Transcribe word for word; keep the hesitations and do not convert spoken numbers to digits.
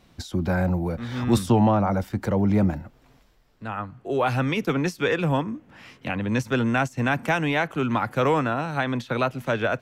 السودان والصومال على فكرة واليمن. نعم، وأهميته بالنسبة لهم يعني بالنسبة للناس هناك كانوا يأكلوا المعكرونة، هاي من شغلات الفاجآت